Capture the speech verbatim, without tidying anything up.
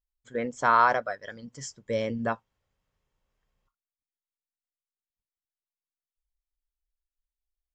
influenza araba, è veramente stupenda.